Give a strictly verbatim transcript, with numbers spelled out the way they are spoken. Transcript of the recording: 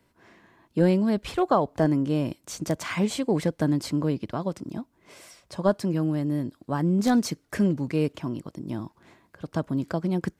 여행 후에 피로가 없다는 게 진짜 잘 쉬고 오셨다는 증거이기도 하거든요. 저 같은 경우에는 완전 즉흥 무계획형이거든요. 그렇다 보니까 그냥 그